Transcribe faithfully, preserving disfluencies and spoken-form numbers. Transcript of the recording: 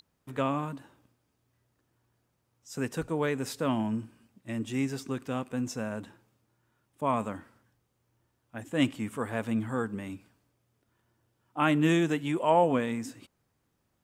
God. So they took away the stone, and Jesus looked up and said, Father, I thank you for having heard me. I knew that you always